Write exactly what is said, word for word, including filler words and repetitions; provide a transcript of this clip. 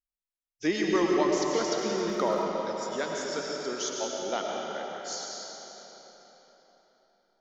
They were once classically regarded as the ancestors of lampreys.